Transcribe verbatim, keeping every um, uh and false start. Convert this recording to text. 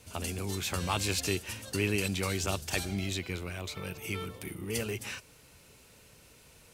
And he knows Her Majesty really enjoys that type of music as well, so it, he would be really